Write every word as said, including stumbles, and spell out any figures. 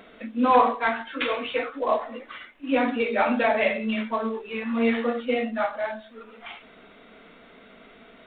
W norkach czują się chłopy. Ja biegam daremnie, poluję, moje kocięta pracuje.